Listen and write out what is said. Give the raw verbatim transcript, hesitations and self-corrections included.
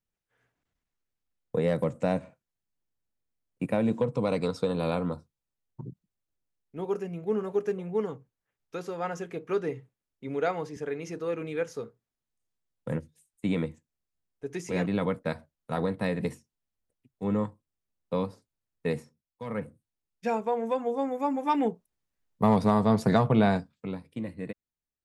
Voy a cortar. Y cable corto para que no suene la alarma. No cortes ninguno, no cortes ninguno. Todo eso van a hacer que explote y muramos y se reinicie todo el universo. Bueno, sígueme. Te estoy Voy a abrir siguiendo. la puerta. A la cuenta de tres. Uno, dos, tres. Corre. Ya, vamos, vamos, vamos, vamos, vamos. Vamos, vamos, vamos. Salgamos por la, por las esquinas de